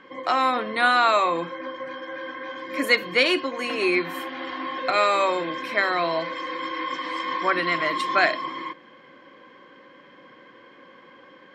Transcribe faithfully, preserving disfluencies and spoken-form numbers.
Oh no. Because if they believe... Oh, Carol. What an image. But...